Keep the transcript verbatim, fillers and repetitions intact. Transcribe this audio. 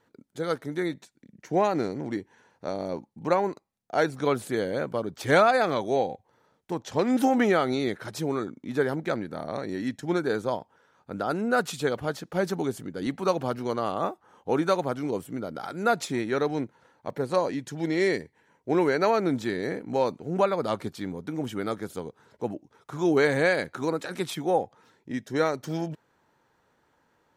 제가 굉장히 좋아하는 우리 어, 브라운 아이즈 걸스의 바로 재하 양하고 또 전소미 양이 같이 오늘 이 자리에 함께합니다. 예, 이 두 분에 대해서 낱낱이 제가 파헤쳐, 파헤쳐 보겠습니다. 이쁘다고 봐주거나 어리다고 봐주는 거 없습니다. 낱낱이 여러분 앞에서 이 두 분이 오늘 왜 나왔는지 뭐 홍보하려고 나왔겠지 뭐 뜬금없이 왜 나왔겠어 그거, 그거 왜 해? 그거는 짧게 치고 이 두 두